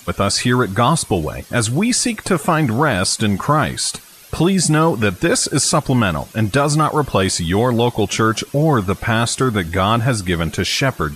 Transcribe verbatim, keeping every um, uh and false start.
with us here at Gospel Way as we seek to find rest in Christ. Please note that this is supplemental and does not replace your local church or the pastor that God has given to shepherd